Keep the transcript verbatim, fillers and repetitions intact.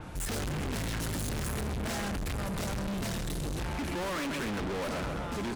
Before entering the water, it is